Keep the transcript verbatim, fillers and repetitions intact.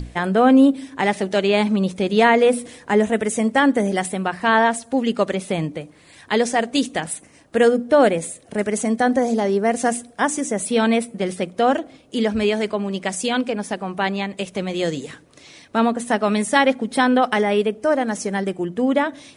Andoni, a las autoridades ministeriales, a los representantes de las embajadas, público presente, a los artistas, productores, representantes de las diversas asociaciones del sector y los medios de comunicación que nos acompañan este mediodía. Vamos a comenzar escuchando a la Directora Nacional de Cultura,